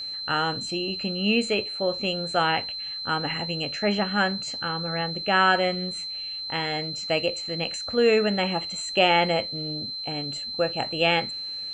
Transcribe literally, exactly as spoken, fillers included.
Um, so you can use it for things like um, having a treasure hunt um, around the gardens, and they get to the next clue and they have to scan it and, and work out the answer.